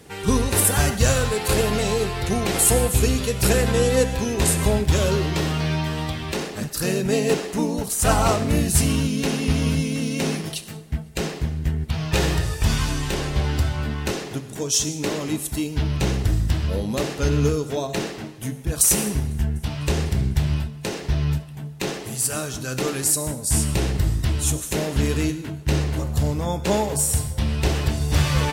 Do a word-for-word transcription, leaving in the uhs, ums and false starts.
Pour sa gueule traînée, pour son fric être aimé, pour ce qu'on gueule, être aimé pour sa musique. De brushing en lifting, on m'appelle le roi du piercing. Visage d'adolescence, sur fond viril, quoi qu'on en pense.